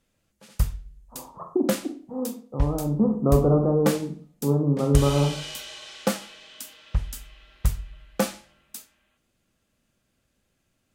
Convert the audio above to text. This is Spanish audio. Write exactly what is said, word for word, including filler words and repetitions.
No creo que haya un animal más.